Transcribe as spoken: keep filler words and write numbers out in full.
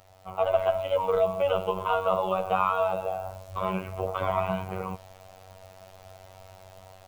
على حكيم ربنا سبحانه وتعالى. قلبك عامر